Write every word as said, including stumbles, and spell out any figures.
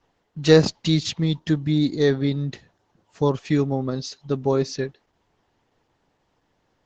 Just teach me to be a wind for few moments, the boy said.